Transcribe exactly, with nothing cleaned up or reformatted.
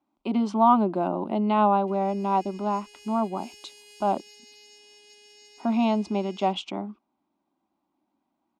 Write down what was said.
It is long ago, and now I wear neither black nor white, but—" Her hands made a gesture.